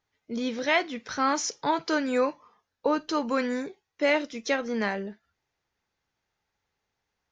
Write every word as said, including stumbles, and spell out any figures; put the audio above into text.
Livret du prince Antonio Ottoboni, père du cardinal.